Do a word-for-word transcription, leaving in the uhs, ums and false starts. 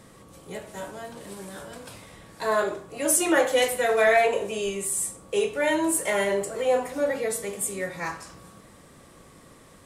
Yep, that one, and then that one. Um, you'll see my kids, they're wearing these aprons, and Liam, come over here so they can see your hat.